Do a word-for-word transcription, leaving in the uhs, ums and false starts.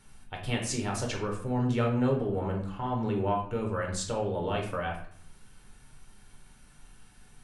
I can't see how such a reformed young noblewoman calmly walked over and stole a life raft.